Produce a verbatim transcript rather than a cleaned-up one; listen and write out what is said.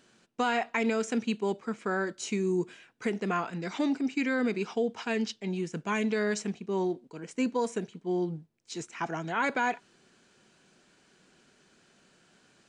But I know some people prefer to print them out in their home computer, maybe hole punch and use a binder. Some people go to Staples, some people just have it on their iPad.